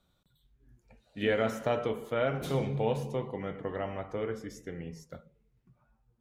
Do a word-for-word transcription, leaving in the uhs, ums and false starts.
Gli era stato offerto un posto come programmatore sistemista.